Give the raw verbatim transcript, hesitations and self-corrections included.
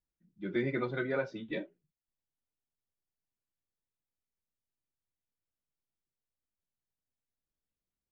Yo te dije que no servía la silla.